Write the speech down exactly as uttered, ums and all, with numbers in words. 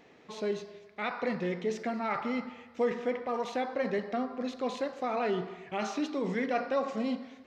Vocês aprender, que esse canal aqui foi feito para você aprender. Então, por isso que eu sempre falo aí, assista o vídeo até o fim.